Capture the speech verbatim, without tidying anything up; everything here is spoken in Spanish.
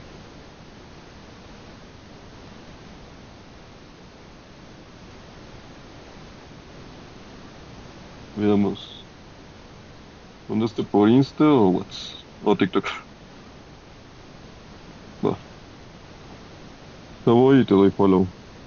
Veamos. ¿Mandaste por Insta o WhatsApp? O TikTok. Va. Te voy y te doy follow.